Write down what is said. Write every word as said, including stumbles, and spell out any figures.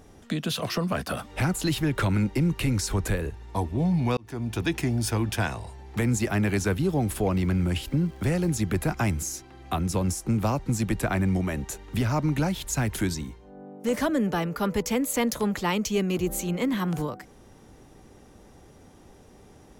geht es auch schon weiter. Herzlich willkommen im King's Hotel. A warm welcome to the King's Hotel. Wenn Sie eine Reservierung vornehmen möchten, wählen Sie bitte eins. Ansonsten warten Sie bitte einen Moment. Wir haben gleich Zeit für Sie. Willkommen beim Kompetenzzentrum Kleintiermedizin in Hamburg.